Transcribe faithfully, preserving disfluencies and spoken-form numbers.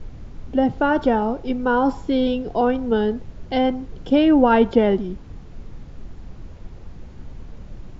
Blephagel Emulsying Ointment and K Y Jelly